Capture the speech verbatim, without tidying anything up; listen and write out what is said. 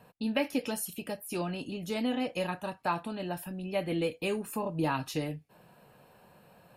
In vecchie classificazioni il genere era trattato nella famiglia delle Euforbiacee.